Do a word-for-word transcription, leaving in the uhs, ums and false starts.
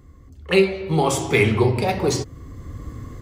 e Mos Pelgo, che è questo